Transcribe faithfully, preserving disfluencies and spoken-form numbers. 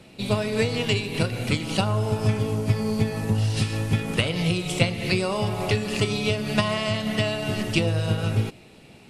Voi really could be so. Then he sent me off to see a manager.